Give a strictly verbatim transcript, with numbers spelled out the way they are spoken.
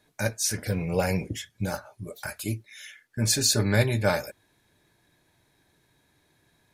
Atsakan language, Nahuatl, consists of many dialects.